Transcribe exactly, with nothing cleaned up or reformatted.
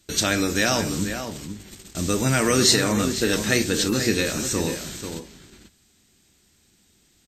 the title of the album, the album. And, but when I wrote it on a bit of paper to look at it, I thought,